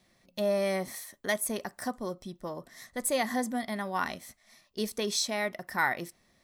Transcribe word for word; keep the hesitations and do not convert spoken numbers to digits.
If, let's say, a couple of people, let's say a husband and a wife, if they shared a car, if